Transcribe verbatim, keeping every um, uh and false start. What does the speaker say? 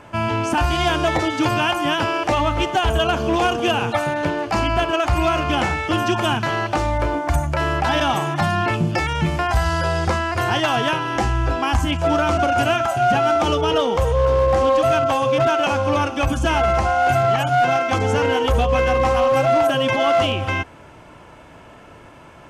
Saat ini Anda menunjukkannya bahwa kita adalah keluarga. Kita adalah keluarga. Tunjukkan. Ayo. Ayo yang masih kurang bergerak jangan malu-malu. Tunjukkan bahwa kita adalah keluarga besar. Ya, keluarga besar dari Bapak Darman almarhum dan Ibu Oti.